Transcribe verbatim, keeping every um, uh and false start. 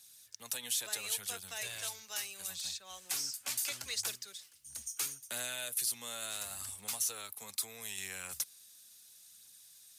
Não tenho os sete euros. Eu papei é. tão bem hoje ao almoço. O que é que comeste, Arthur? Uh, fiz uma, uma massa com atum e... Uh,